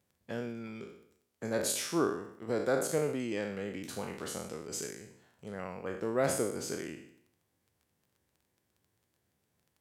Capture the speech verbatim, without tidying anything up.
And and that's true, but that's going to be in maybe twenty percent of the city. You know, like the rest of the city